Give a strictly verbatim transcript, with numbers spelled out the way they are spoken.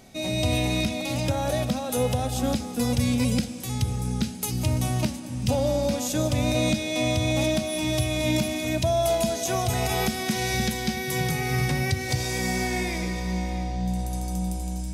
কারে ভালোবাসো তুমি মৌসুমী